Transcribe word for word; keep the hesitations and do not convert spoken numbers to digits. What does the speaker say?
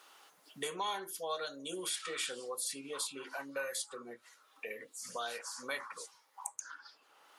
Demand for a new station was seriously underestimated by Metro.